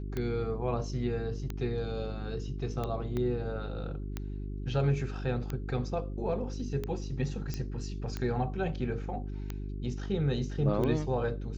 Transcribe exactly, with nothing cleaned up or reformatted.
que voilà, si, euh, si t'es euh, si t'es salarié, euh, jamais tu ferais un truc comme ça. Ou alors si c'est possible, bien sûr que c'est possible, parce qu'il y en a plein qui le font. Ils streament, ils streament Bah tous les ouais. soirs et tout.